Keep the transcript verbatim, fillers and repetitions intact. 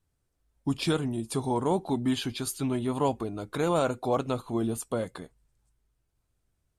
У червні цього року більшу частину Європи накрила рекордна хвиля спеки.